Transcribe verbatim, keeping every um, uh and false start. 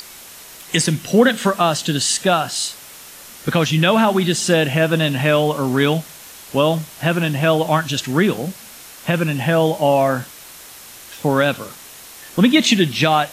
it's important for us to discuss, because you know how we just said heaven and hell are real? Well, heaven and hell aren't just real. Heaven and hell are forever. Let me get you to jot